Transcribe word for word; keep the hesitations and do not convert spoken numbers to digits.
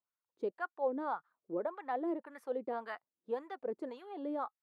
Checkup போனா உடம்பு நல்லா இருக்குன்னு சொல்லிட்டாங்க. எந்த பிரச்சனையும் இல்லையா.